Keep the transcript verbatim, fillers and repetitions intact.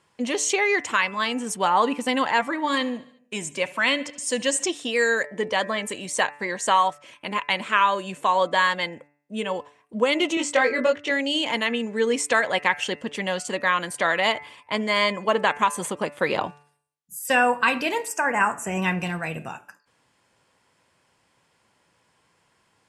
And just share your timelines as well, because I know everyone is different. So just to hear the deadlines that you set for yourself and and how you followed them, and you know, when did you start your book journey? And I mean, really start, like actually put your nose to the ground and start it. And then what did that process look like for you? So I didn't start out saying I'm going to write a book.